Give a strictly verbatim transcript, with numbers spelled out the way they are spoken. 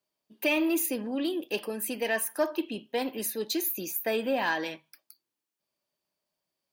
Tennis e Wuling e considera Scottie Pippen il suo cestista ideale.